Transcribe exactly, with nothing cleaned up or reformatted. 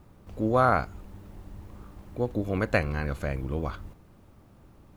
กูว่ากูว่ากูคงไม่แต่งงานกับแฟนกูแล้วว่ะ